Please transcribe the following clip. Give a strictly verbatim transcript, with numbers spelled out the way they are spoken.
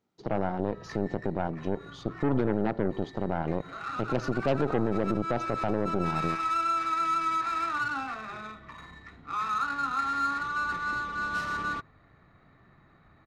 stradale senza pedaggio, seppur denominato autostradale, è classificato come viabilità statale ordinaria.